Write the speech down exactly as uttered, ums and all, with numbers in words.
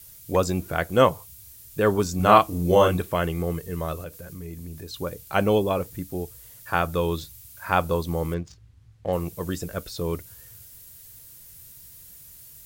was in fact no. There was not one defining moment in my life that made me this way. I know a lot of people have those have those moments. On a recent episode,